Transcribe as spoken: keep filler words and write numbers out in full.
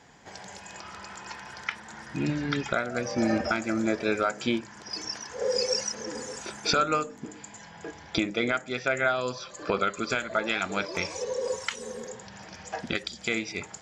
Mm, tal vez haya un letrero aquí. Solo quien tenga pies sagrados podrá cruzar el Valle de la Muerte. ¿Y aquí qué dice?